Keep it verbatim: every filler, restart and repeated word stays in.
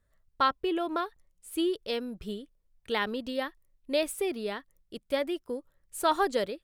papilloma, C M V, chlamydia, neisseria ଇତ୍ୟାଦିକୁ ସହଜରେ